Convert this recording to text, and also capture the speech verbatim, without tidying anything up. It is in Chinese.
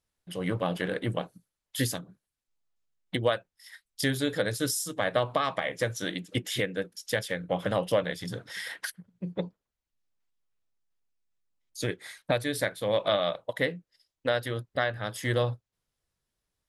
左右吧，我觉得一碗最少一碗就是可能是四百到八百这样子一一天的价钱，哇，很好赚的其实。所以他就想说，呃，OK，那就带他去咯。